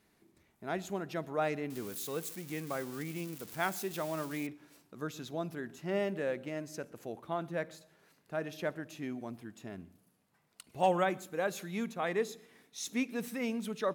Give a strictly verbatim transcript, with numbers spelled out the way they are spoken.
And I just want to jump right into it. So let's begin by reading the passage. I want to read verses one through ten to again set the full context. Titus chapter two, one through ten. Paul writes, "But as for you, Titus, speak the things which are